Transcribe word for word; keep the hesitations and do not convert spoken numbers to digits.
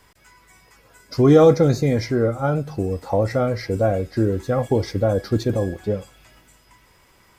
竹腰正信是安土桃山时代至江户时代初期的武将。